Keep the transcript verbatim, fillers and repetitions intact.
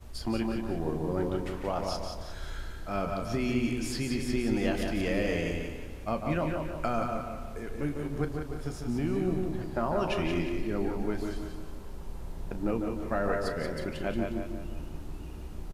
So many people were willing to trust. Uh, the C D C and the F D A, uh, you know, uh, with, with, with this new technology, you know, with no prior experience, which hadn't